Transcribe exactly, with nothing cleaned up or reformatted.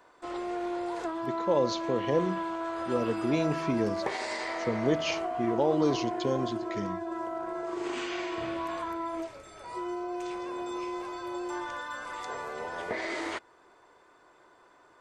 Because for him you are a green field, from which he will always return to the king.